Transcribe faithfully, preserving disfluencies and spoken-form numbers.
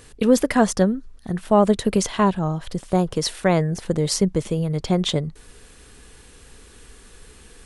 It was the custom, and Father took his hat off to thank his friends for their sympathy and attention.